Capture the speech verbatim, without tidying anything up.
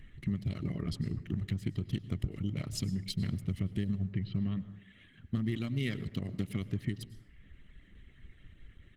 kan man inte heller ha det som gjort. Man kan sitta och titta på eller läsa hur mycket som helst därför att det är någonting som man, man vill ha mer utav därför att det finns